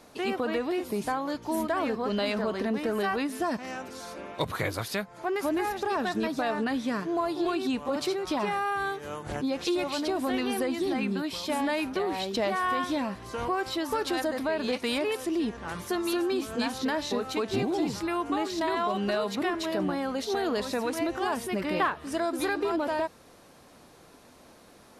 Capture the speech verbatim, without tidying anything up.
і подивитись здалеку на його тремтеливий зад. Обхезався? Вони справжні, певна я, мої почуття. Якщо, якщо вони взаємні, знайду щастя я. Хочу, Хочу затвердити як слід сумісність наших почуттів. Не шлюбом, не обручками, ми лише восьмикласники. Так, зробімо так.